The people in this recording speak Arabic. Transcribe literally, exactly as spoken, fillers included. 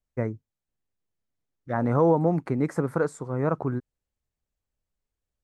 جاي. يعني هو ممكن يكسب الفرق الصغيرة كلها.